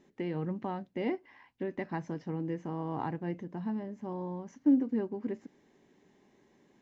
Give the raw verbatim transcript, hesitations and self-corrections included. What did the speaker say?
때 여름방학 때 이럴 때 가서 저런 데서 아르바이트도 하면서 스승도 배우고 그랬었